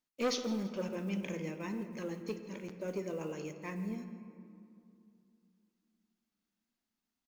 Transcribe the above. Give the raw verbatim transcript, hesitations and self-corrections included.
És un enclavament rellevant de l'antic territori de la Laietània.